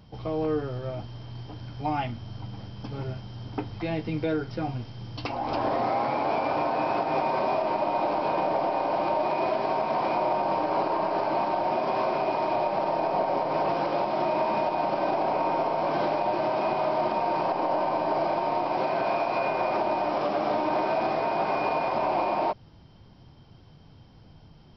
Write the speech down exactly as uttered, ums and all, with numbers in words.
color or uh, lime. But uh, if you got anything better, tell me.